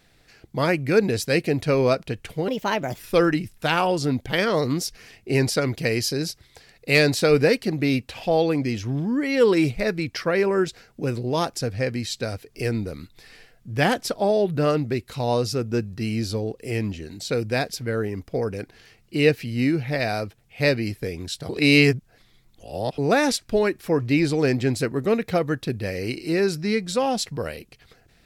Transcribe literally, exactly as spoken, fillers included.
My goodness, they can tow up to twenty-five or thirty thousand pounds in some cases. And so they can be hauling these really heavy trailers with lots of heavy stuff in them. That's all done because of the diesel engine. So that's very important if you have heavy things to lead. Last point for diesel engines that we're going to cover today is the exhaust brake.